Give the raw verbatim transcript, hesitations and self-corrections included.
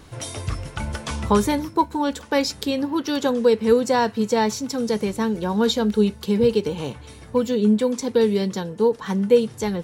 거센 후폭풍을 촉발시킨 호주 정부의 배우자 비자 신청자 대상 영어시험 도입 계획에 대해 호주 인종차별위원장도 반대 입장을